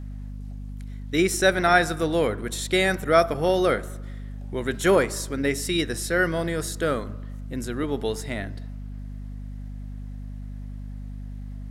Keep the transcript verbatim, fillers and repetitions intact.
These seven eyes of the Lord, which scan throughout the whole earth, will rejoice when they see the ceremonial stone in Zerubbabel's hand.